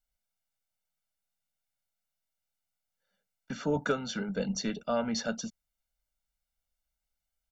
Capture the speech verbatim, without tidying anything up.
Before guns were invented, armies had to